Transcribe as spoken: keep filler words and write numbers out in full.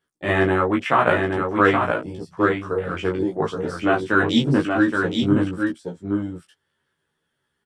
And uh, we try to, and, uh, to we pray, try to, to pray prayers over the course of the semester, and even as groups, and even as groups have moved